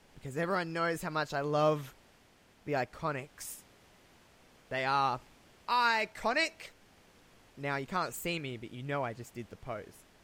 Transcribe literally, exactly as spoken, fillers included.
because everyone knows how much I love the Iconics. They are iconic. Now, you can't see me, but you know I just did the pose.